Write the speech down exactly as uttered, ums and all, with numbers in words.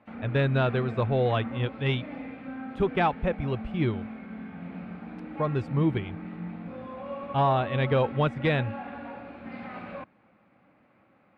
And then uh, there was the whole, like, you know, they took out Pepe Le Pew from this movie. Uh, and I go, once again,